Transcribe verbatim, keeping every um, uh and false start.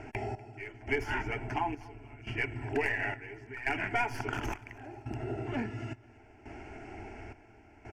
If this is a consularship, where is the ambassador?